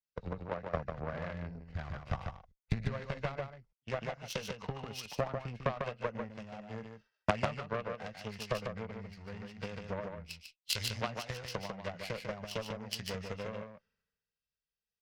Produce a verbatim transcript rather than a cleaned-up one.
It was like a brand new countertop. Did you do anything, Donnie? You have to say the coolest quarantine project wasn't anything I did. My younger brother actually started building these raised bed gardens. So his wife's hair salon got shut down several weeks ago, so they're